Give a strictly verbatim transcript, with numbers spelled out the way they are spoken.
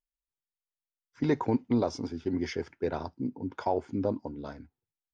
Viele Kunden lassen sich im Geschäft beraten und kaufen dann online.